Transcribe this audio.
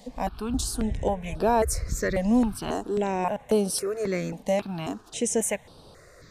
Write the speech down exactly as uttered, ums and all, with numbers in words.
atunci sunt obligați să renunțe la tensiunile interne și să se